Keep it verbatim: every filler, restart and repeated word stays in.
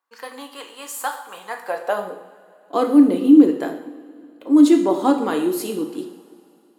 کرنے کے لیے سخت محنت کرتا ہوں اور وہ نہیں ملتا تو مجھے بہت مایوسی ہوتی۔